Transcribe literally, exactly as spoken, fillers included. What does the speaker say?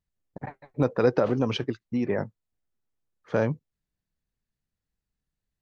احنا التلاتة قابلنا مشاكل كتير يعني. فاهم.